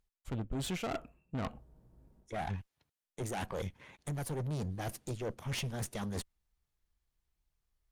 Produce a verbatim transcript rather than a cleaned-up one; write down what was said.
For the booster shot? No. Yeah, exactly. And that's what I mean. That's you're pushing us down this